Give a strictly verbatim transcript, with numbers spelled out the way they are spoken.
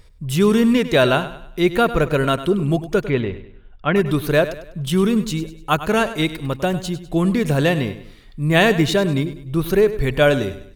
ज्युरींनी त्याला एका प्रकरणातून मुक्त केले आणि दुसऱ्यात ज्युरींची अकरा एक मतांची कोंडी झाल्याने न्यायाधीशांनी दुसरे फेटाळले.